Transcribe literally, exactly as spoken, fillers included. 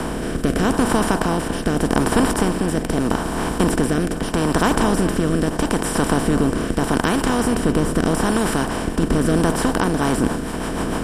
Der Kartenvorverkauf startet am fünfzehnten September. Insgesamt stehen dreitausendvierhundert Tickets zur Verfügung, davon tausend für Gäste aus Hannover, die per Sonderzug anreisen.